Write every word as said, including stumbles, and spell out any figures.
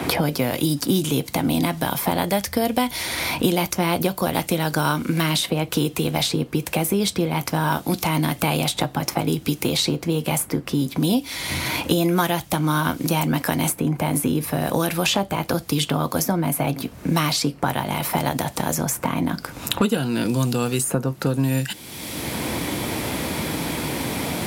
Úgyhogy így, így léptem én ebbe a feladatkörbe, illetve gyakorlatilag a másfél-két éves építkezést, illetve a, utána a teljes csapat felépítését végeztük így mi. Én maradtam a gyermekanesztintenzív orvosa, tehát ott is dolgozom, ez egy másik paralel feladata az osztálynak. Hogyan gondol vissza, doktornő,